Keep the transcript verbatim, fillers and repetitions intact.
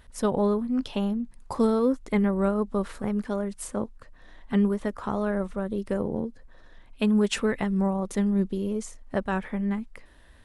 So Olwen came, clothed in a robe of flame-colored silk, and with a collar of ruddy gold, in which were emeralds and rubies, about her neck.